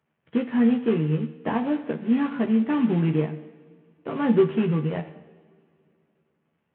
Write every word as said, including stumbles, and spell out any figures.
یہ کھانے کے لیے دال اور سبزیاں خریدنا بھول گیا تو میں دکھی ہو گیا تھا۔